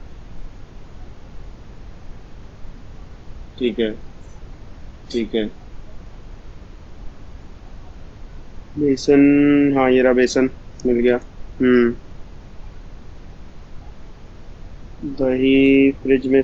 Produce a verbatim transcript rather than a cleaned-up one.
ठीक है, ठीक है। बेसन। हाँ, ये रहा बेसन। मिल गया। हम्म। दही फ्रिज में